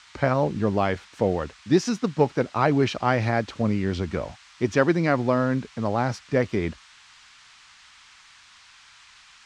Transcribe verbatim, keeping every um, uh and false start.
Propel Your Life Forward. This is the book that I wish I had twenty years ago. It's everything I've learned in the last decade